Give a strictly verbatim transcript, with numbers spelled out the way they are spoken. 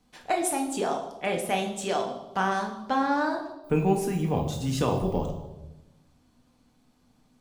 二三九二三九八八。本公司以往之绩效不保证。